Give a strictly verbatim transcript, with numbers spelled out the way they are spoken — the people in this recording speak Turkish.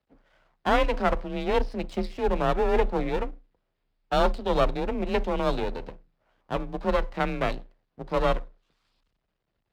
Aynı karpuzun yarısını kesiyorum abi, öyle koyuyorum. altı dolar diyorum, millet onu alıyor dedi. Abi bu kadar tembel, bu kadar